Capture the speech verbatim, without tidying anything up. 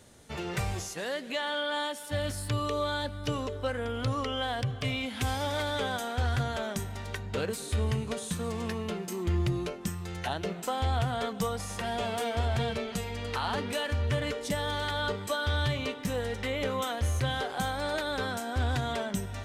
Segala sesuatu perlu latihan, bersungguh-sungguh tanpa bosan, agar tercapai kedewasaan.